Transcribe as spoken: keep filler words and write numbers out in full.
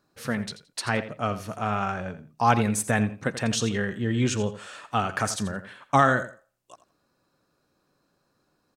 different type of uh, audience than potentially your your usual uh, customer. Are